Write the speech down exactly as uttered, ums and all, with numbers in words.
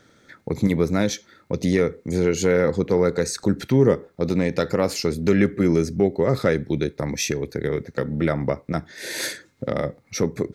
От ніби, знаєш, от є вже готова якась скульптура, а до неї так раз щось доліпили з боку, а хай буде там ще от така, така блямба, на, щоб